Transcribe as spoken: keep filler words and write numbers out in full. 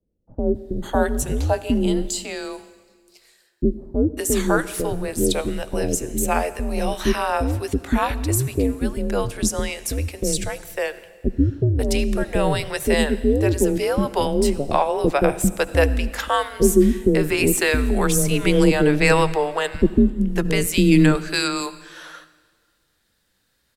hearts and plugging into this heartful wisdom that lives inside that we all have. With practice, we can really build resilience. We can strengthen a deeper knowing within that is available to all of us, but that becomes evasive or seemingly unavailable when the busy you-know-who